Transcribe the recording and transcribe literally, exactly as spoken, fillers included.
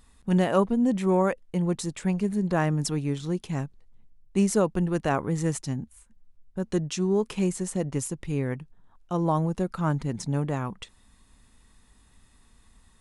When I opened the drawer in which the trinkets and diamonds were usually kept, these opened without resistance, but the jewel cases had disappeared, along with their contents, no doubt.